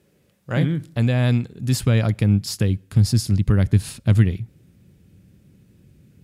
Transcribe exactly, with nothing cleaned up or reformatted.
right? Mm-hmm. And then this way I can stay consistently productive every day.